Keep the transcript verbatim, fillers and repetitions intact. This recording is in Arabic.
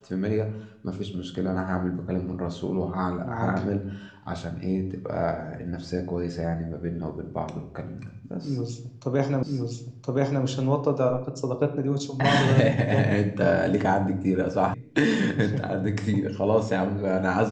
في مية ما فيش مشكلة، أنا هاعمل بكلام الرسول وهاعل معاك. هاعمل عشان إيه تبقى النفسية كويسة يعني ما بيننا وبين بعض والكلام ده، بس. بالضبط. طب إحنا بالضبط. طب إحنا مش هنوطّد علاقة صداقتنا دي ونشوف بعض غير في رمضان؟ أنت ليك عَد كتير يا صاحبي، أنت عَد كتير، خلاص يا عم أنا عازمك